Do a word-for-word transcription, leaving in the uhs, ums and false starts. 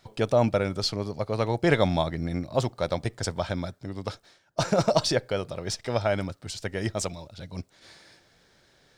ja Tampere, niin tässä on vaikka koko Pirkanmaakin, niin asukkaita on pikkasen vähemmän, että niin tuota, asiakkaita tarvitsisi ehkä vähän enemmän, että pystyisi tekemään ihan samanlaisen kuin